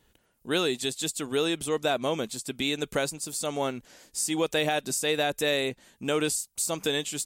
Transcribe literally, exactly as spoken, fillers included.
Really, just, just to really absorb that moment, just to be in the presence of someone, see what they had to say that day, notice something interesting